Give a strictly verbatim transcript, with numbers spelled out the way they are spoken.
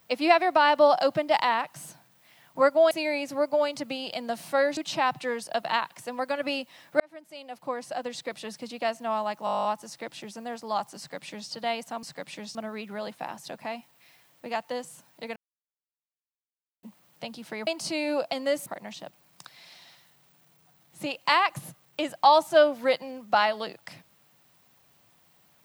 If you have your Bible open to Acts, we're going series, we're going to be in the first two chapters of Acts. And we're going to be referencing, of course, other scriptures, because you guys know I like lots of scriptures, and there's lots of scriptures today. Some scriptures I'm going to read really fast, okay? We got this? You're going to Thank you for your into in this partnership. See, Acts is also written by Luke.